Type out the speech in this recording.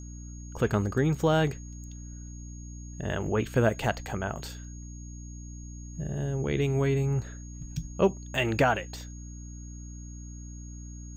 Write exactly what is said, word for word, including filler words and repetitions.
Click on the green flag, and wait for that cat to come out. And waiting, waiting. Oh, and got it.